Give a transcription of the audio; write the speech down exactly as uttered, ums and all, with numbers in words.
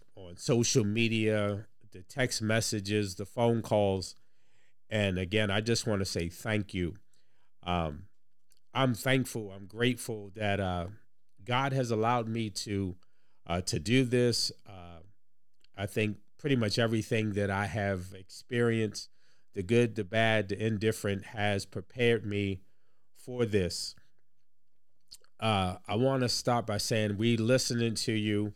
on social media, the text messages, the phone calls. And again, I just want to say thank you. Um, I'm thankful. I'm grateful that uh, God has allowed me to uh, to do this. Uh, I think pretty much everything that I have experienced, the good, the bad, the indifferent, has prepared me for this. Uh, I want to start by saying we listening to you.